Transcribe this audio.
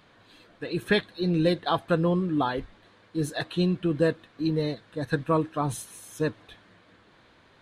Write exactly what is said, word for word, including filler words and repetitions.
The effect in late afternoon light is akin to that in a cathedral transept.